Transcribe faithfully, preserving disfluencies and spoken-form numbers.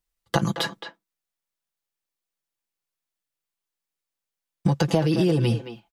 Mutta kävi ilmi,